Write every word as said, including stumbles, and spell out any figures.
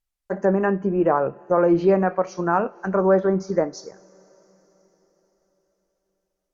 tractament antiviral, però la higiene personal en redueix la incidència.